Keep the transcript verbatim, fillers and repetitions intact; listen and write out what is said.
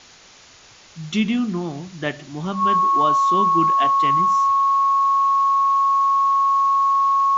Did you know that Muhammad was so good at tennis?